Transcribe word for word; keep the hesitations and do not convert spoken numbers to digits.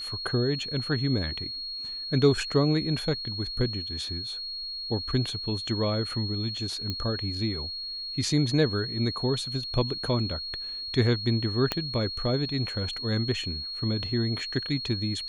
for courage and for humanity, and though strongly infected with prejudices, or principles derived from religious and party zeal, he seems never, in the course of his public conduct, to have been diverted by private interest or ambition from adhering strictly to these